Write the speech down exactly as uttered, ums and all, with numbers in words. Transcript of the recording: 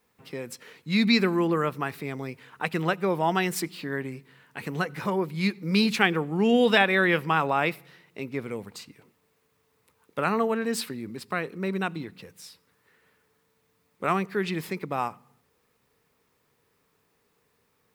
kids. You be the ruler of my family. I can let go of all my insecurity. I can let go of you, me trying to rule that area of my life and give it over to you. But I don't know what it is for you. It's probably maybe not be your kids. But I want to encourage you to think about